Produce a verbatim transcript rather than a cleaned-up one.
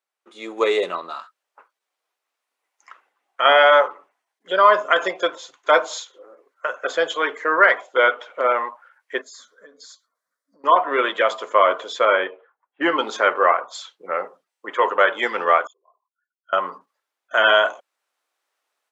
Do you weigh in on that? Uh, you know, I, I think that's that's essentially correct. That um, it's it's not really justified to say humans have rights. You know, we talk about human rights. Um, uh,